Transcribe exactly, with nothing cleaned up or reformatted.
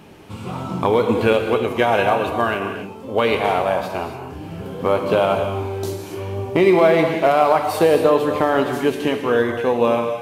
I wouldn't, uh, wouldn't have got it. I was burning way high last time. But uh, anyway, uh, like I said, those returns are just temporary till uh,